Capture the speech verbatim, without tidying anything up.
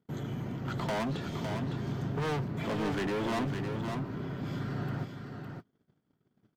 Can't, can't. Oh, video long, video long.